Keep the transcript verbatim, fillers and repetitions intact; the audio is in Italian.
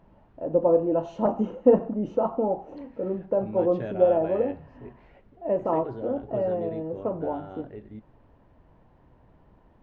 eh, dopo averli lasciati diciamo per un tempo considerevole. Eh, sì. Sai Esatto, cosa, cosa mi eh, sono ricorda? buoni, sì. Eh,